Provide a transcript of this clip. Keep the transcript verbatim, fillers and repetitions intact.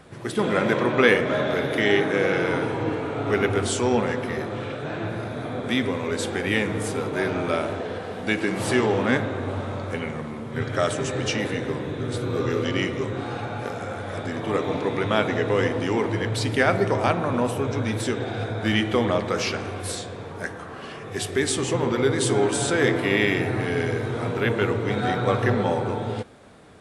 Questo è un grande problema perché eh, quelle persone che vivono l'esperienza della detenzione, e nel, nel caso specifico dell'istituto che io dirigo, eh, addirittura con problematiche poi di ordine psichiatrico, hanno a nostro giudizio diritto a un'altra chance. Ecco. E spesso sono delle risorse che eh, andrebbero quindi in qualche modo